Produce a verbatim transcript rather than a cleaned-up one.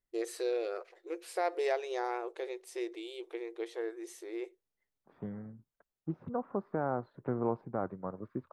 Essa, muito saber alinhar o que a gente seria, o que a gente gostaria de ser. Sim. E se não fosse a super velocidade, mano, você